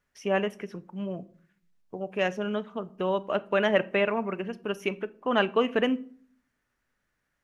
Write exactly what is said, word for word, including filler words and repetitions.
sociales que son como, como que hacen unos hot dogs, pueden hacer perro, hamburguesas, pero siempre con algo diferente.